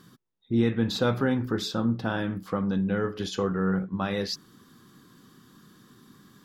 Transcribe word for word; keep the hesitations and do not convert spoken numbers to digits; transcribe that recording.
He had been suffering for some time from the nerve disorder myasthenia.